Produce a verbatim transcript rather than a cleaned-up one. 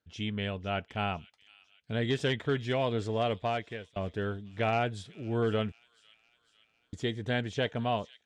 gmail dot com. And I guess I encourage you all, there's a lot of podcasts out there. God's Word. Un- you take the time to check them out.